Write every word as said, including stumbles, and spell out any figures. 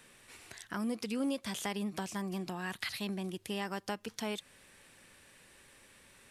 А өнөөдөр юуны талаар энэ долоо хоногийн дугаар гарах юм бэ гэдгээ яг одоо бид хоёр